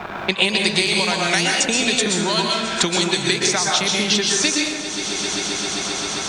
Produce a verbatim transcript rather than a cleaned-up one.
and ended the game on a nineteen to two run to win the Big South Championship six.